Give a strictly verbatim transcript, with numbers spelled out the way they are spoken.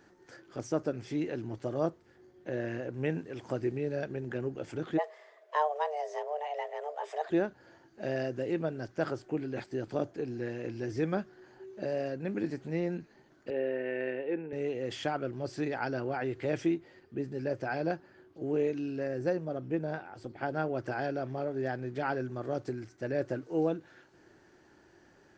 خاصة في المطارات آه، من القادمين من جنوب أفريقيا أو من يذهبون إلى جنوب أفريقيا. آه، دائما نتخذ كل الاحتياطات ال- اللازمة. آه، نمرة اتنين، آه، إن الشعب المصري على وعي كافي بإذن الله تعالى، وزي ما ربنا سبحانه وتعالى مر يعني جعل المرات الثلاثة الأول